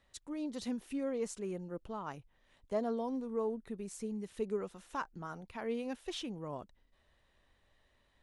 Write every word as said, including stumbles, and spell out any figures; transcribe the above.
screamed at him furiously in reply. Then along the road could be seen the figure of a fat man carrying a fishing rod.